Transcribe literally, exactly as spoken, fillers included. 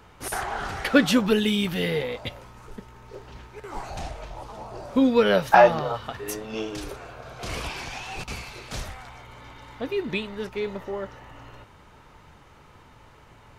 Could you believe it? Who would have thought? I don't believe. Have you beaten this game before?